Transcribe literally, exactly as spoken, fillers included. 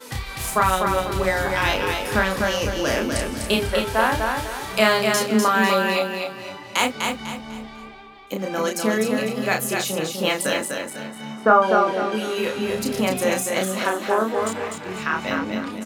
from, from where I currently live, live in Ithaca, and, and my ex in the military, he got stationed in Kansas. So, so we moved to Kansas and had a horrible tragedy happen.